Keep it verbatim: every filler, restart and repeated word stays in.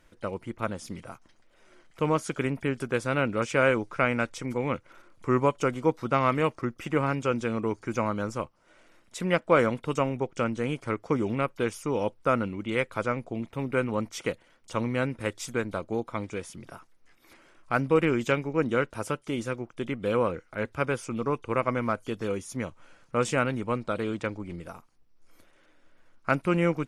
했다고 비판했습니다. 토머스 그린필드 대사는 러시아의 우크라이나 침공을 불법적이고 부당하며 불필요한 전쟁으로 규정하면서 침략과 영토 정복 전쟁이 결코 용납될 수 없다는 우리의 가장 공통된 원칙에 정면 배치된다고 강조했습니다. 안보리 의장국은 열다섯 개 이사국들이 매월 알파벳 순으로 돌아가며 맡게 되어 있으며 러시아는 이번 달의 의장국입니다. 안토니오